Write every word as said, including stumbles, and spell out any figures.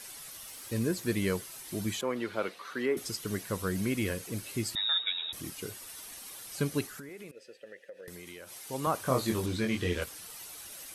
In this video, we'll be showing you how to create system recovery media in case in the future. Simply creating the system recovery media will not cause you to lose any data.